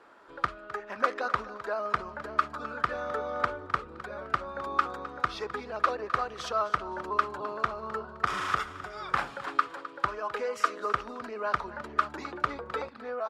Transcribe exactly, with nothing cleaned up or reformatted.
And make her cool down, oh, cool down, cool down, oh. Shaping a body, body shot, oh, oh, oh. For your case, you go do miracle, big, big, big miracle.